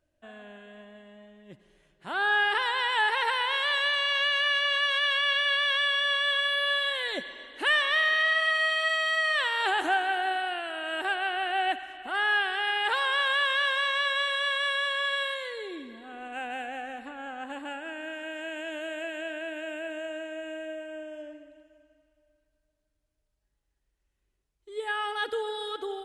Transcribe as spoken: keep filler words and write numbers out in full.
养了嘟嘟